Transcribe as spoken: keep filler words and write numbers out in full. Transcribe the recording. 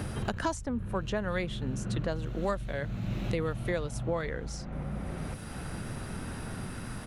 Accustomed for generations to desert warfare, they were fearless warriors.